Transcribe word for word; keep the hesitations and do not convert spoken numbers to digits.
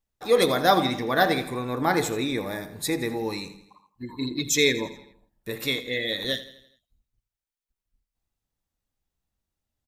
Io le guardavo e gli dicevo, guardate che quello normale so io, eh, non siete voi, Di- dicevo, perché eh, eh,